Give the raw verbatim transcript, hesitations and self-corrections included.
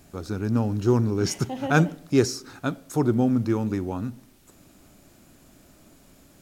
was a renowned journalist. And yes, and for the moment the only one.